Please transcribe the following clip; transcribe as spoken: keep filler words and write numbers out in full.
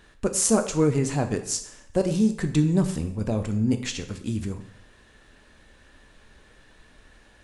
but such were his habits that he could do nothing without a mixture of evil.